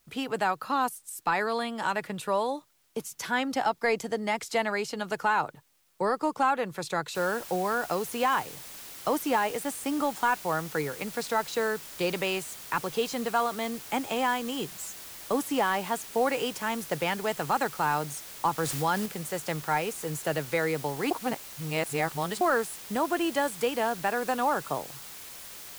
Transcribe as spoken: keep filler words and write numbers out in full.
Compete without costs spiraling out of control? It's time to upgrade to the next generation of the cloud. Oracle Cloud Infrastructure, or O C I. O C I is a single platform for your infrastructure, database, application development, and A I needs. O C I has four to eight times the bandwidth of other clouds, offers one consistent price instead of variable requirements. Worse, nobody does data better than Oracle.